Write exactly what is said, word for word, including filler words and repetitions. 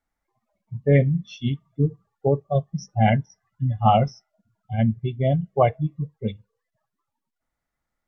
Then she took both of his hands in hers and began quietly to pray.